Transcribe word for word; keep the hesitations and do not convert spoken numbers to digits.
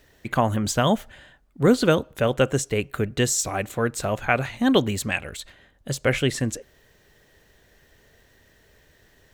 recall himself, Roosevelt felt that the state could decide for itself how to handle these matters, especially since